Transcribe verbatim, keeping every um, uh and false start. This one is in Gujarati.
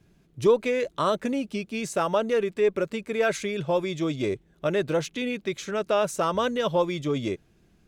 જો કે, આંખની કીકી સામાન્ય રીતે પ્રતિક્રિયાશીલ હોવી જોઈએ અને દૃષ્ટિની તીક્ષ્ણતા સામાન્ય હોવી જોઈએ.